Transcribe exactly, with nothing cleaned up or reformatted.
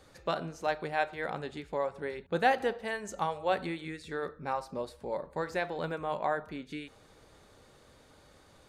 buttons like we have here on the G four oh three, but that depends on what you use your mouse most for. For example, M M O R P G,